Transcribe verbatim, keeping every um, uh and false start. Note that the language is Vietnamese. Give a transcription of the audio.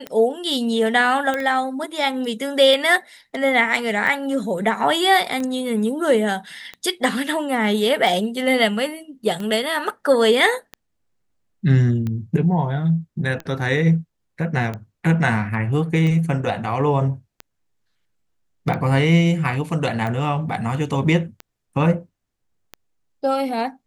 uống gì nhiều đâu, lâu lâu mới đi ăn mì tương đen á, cho nên là hai người đó ăn như hổ đói á, ăn như là những người à, chết đói lâu ngày vậy á bạn, cho nên là mới dẫn đến à, mắc cười á. Ừ, đúng rồi á. Nên tôi thấy rất là rất là hài hước cái phân đoạn đó luôn. Bạn có thấy hài hước phân đoạn nào nữa không? Bạn nói cho tôi biết với. Tôi hả?